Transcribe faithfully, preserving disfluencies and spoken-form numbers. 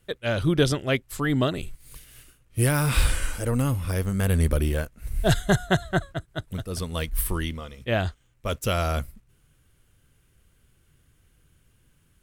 Uh, who doesn't like free money? Yeah, I don't know. I haven't met anybody yet who doesn't like free money. Yeah. But uh,